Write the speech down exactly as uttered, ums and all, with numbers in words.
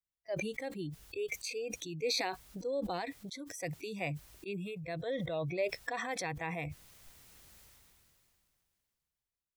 कभी कभी एक छेद की दिशा दो बार झुक सकती है। इन्हें डबल डॉगलेग कहा जाता है।